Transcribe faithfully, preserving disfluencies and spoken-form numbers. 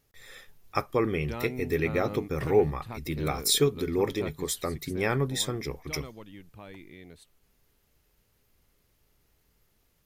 Attualmente è delegato per Roma ed il Lazio dell'Ordine Costantiniano di San Giorgio.